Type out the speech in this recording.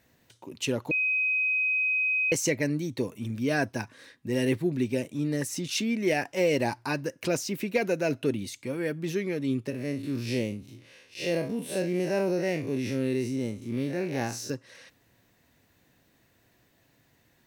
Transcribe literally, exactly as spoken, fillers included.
ci racconta Alessia Candito, inviata della Repubblica in Sicilia, era ad, classificata ad alto rischio, aveva bisogno di interventi urgenti, era puzza di metano da tempo, dicevano i residenti, ma Italgas